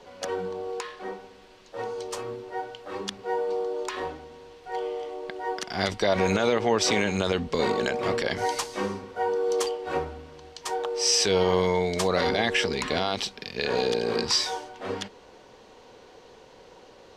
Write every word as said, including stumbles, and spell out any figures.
I've got another horse unit, another bow unit. Okay. So what I've actually got is